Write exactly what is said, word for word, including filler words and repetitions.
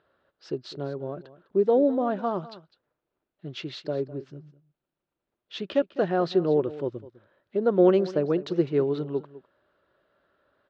said Snow White, with all my heart. And she stayed with them. She kept the house in order for them. In the mornings they went to the hills and looked